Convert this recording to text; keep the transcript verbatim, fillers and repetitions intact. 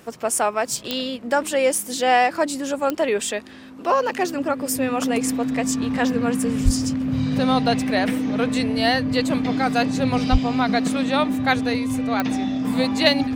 podpasować i dobrze jest, że chodzi dużo wolontariuszy, bo na każdym kroku w sumie można ich spotkać i każdy może coś wrzucić. Chcemy oddać krew rodzinnie, dzieciom pokazać, że można pomagać ludziom w każdej sytuacji. W dzień